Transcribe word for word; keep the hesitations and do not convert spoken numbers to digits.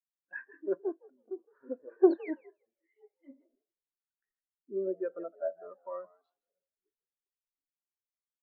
You would you open up that door for us?